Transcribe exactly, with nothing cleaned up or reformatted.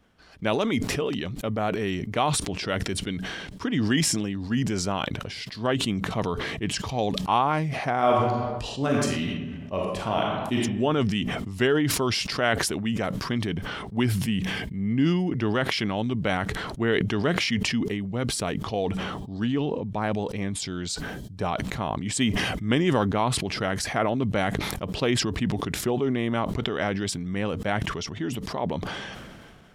Now, let me tell you about a gospel tract that's been pretty recently redesigned, a striking cover. It's called I Have Plenty of Time. It's one of the very first tracts that we got printed with the new direction on the back, where it directs you to a website called real bible answers dot com. You see, many of our gospel tracts had on the back a place where people could fill their name out, put their address, and mail it back to us. Well, here's the problem.